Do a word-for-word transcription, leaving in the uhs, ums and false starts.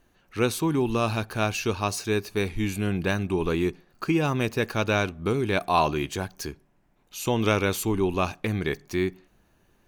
Resulullah'a karşı hasret ve hüznünden dolayı kıyamete kadar böyle ağlayacaktı. Sonra Resulullah emretti,